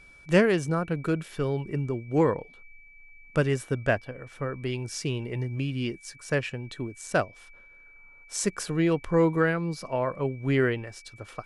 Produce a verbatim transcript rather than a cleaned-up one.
There is not a good film in the world, but is the better for being seen in immediate succession to itself. Six reel programs are a weariness to the